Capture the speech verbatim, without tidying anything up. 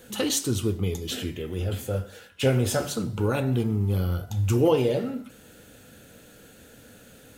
tasters with me in the studio. We have uh, Jeremy Sampson, branding uh, doyen.